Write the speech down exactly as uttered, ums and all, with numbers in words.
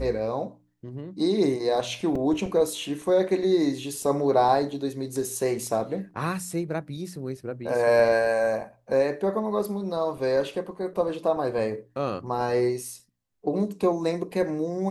Uhum. E acho que o último que eu assisti foi aqueles de Samurai de dois mil e dezesseis, sabe? Ah, sei, brabíssimo esse, brabíssimo. É, é pior que eu não gosto muito, não, velho. Acho que é porque eu talvez já tava mais velho. Ah. Mas um que eu lembro que é muito.